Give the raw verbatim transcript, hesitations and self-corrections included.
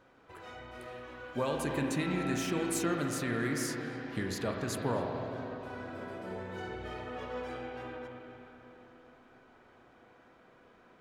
Well, to continue this short sermon series, here's Doctor Sproul.